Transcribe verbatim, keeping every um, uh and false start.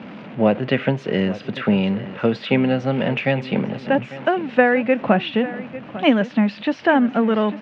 what the difference is between posthumanism and transhumanism. That's a very good question. Hey, listeners, just um, a little